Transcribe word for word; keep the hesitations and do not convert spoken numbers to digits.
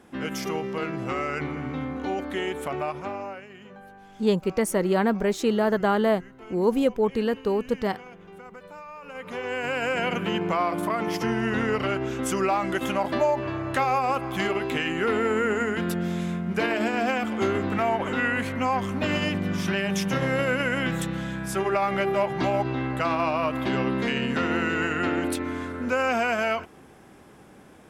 என்கிட்ட சரியான பிரஷ் இல்லாததால ஓவிய போட்டியில தோத்துட்டேன்.